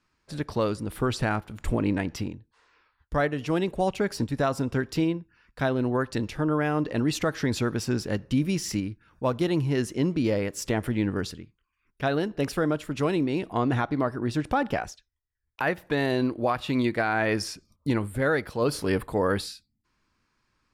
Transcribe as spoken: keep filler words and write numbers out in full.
to close in the first half of twenty nineteen. Prior to joining Qualtrics in two thousand thirteen, Kylan worked in turnaround and restructuring services at D V C while getting his M B A at Stanford University. Kylan, thanks very much for joining me on the Happy Market Research Podcast. I've been watching you guys, you know, very closely, of course.